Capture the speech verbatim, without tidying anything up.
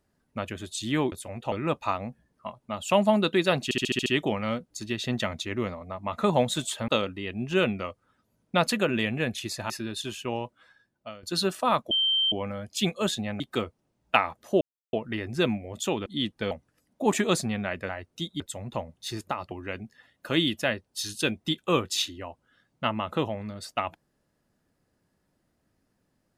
那就是极右总统勒庞。好，那双方的对战结结果呢，直接先讲结论哦。那马克宏是成的连任了。那这个连任其实还是的是说，呃，这是法国呢近二十年来一个打破连任魔咒的意的，过去二十年来的来第一总统，其实大多人可以在执政第二期哦。那马克宏呢是打